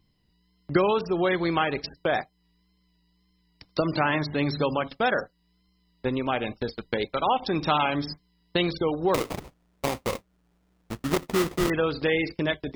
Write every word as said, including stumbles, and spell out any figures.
goes the way we might expect. Sometimes things go much better than you might anticipate, but oftentimes things go worse. Those days connected